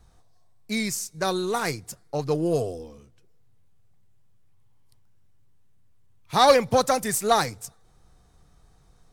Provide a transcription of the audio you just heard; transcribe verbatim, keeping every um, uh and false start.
is the light of the world. How important is light?